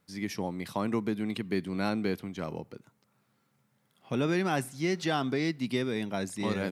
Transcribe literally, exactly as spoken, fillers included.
چیزی که شما میخواین رو بدونی که بدونن بهتون جواب بدن. حالا بریم از یه جنبه دیگه به این قضیه آره.